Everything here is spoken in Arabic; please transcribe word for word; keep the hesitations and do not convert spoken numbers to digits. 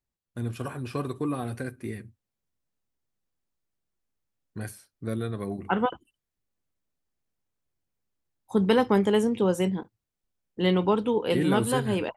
انا بصراحه المشوار ده كله على ثلاث ايام. بس ده اللي انا بقوله. أربع. خد بالك، ما أنت لازم توازنها، لأنه برضو ايه اللي المبلغ اوزانها؟ هيبقى